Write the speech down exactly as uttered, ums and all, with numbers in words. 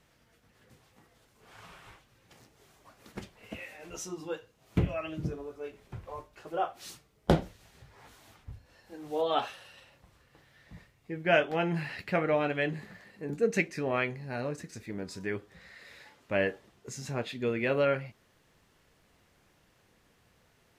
And this is what the ottoman's going to look like all covered up. And voila. You've got one covered ottoman. And it doesn't take too long. Uh, it only takes a few minutes to do. But this is how it should go together.